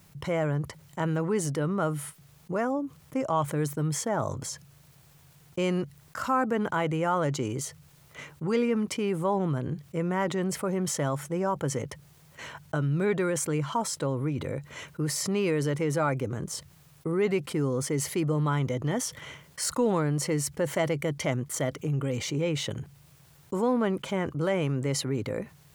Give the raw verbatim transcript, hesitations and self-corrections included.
parent, and the wisdom of, well, the authors themselves. In Carbon Ideologies, William T. Vollmann imagines for himself the opposite, a murderously hostile reader who sneers at his arguments, ridicules his feeble-mindedness, scorns his pathetic attempts at ingratiation. Vollmann can't blame this reader,